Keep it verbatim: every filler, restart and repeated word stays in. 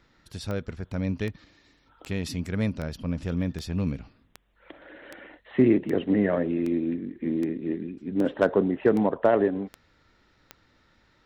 Usted sabe perfectamente que se incrementa exponencialmente ese número. Sí, Dios mío, y, y, y nuestra condición mortal en